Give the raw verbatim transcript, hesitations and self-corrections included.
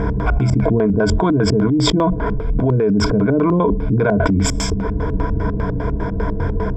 Y si cuentas con el servicio, puedes descargarlo gratis.